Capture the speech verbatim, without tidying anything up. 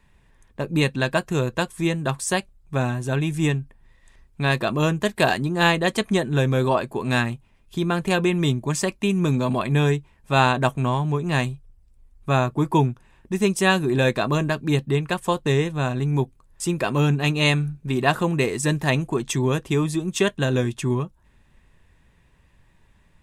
đặc biệt là các thừa tác viên đọc sách và giáo lý viên. Ngài cảm ơn tất cả những ai đã chấp nhận lời mời gọi của Ngài khi mang theo bên mình cuốn sách Tin Mừng ở mọi nơi và đọc nó mỗi ngày. Và cuối cùng, Đức Thánh Cha gửi lời cảm ơn đặc biệt đến các phó tế và linh mục. Xin cảm ơn anh em vì đã không để dân thánh của Chúa thiếu dưỡng chất là lời Chúa.